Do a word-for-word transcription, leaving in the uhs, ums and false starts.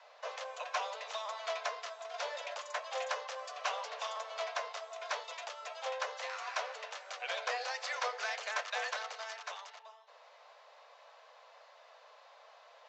Like you were black and dynamite.